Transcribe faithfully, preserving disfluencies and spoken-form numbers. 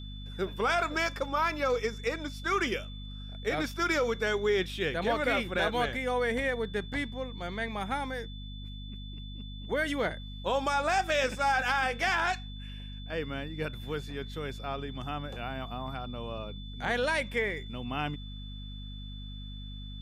Vladimir Camaño is in the studio. In the studio with that weird shit. Give it up for that, that man. Marquis over here with the people, my man Muhammad. Where you at? On my left-hand side, I got... Hey, man, you got the voice of your choice, Ali Muhammad. I don't, I don't have no... Uh, no I like it. No Miami.